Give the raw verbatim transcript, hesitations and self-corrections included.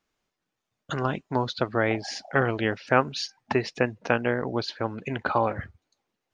Unlike most of Ray's earlier films, Distant Thunder was filmed in color.